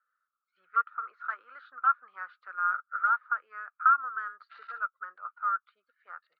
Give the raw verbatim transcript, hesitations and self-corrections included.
Sie wird vom israelischen Waffenhersteller Rafael Armament Development Authority gefertigt.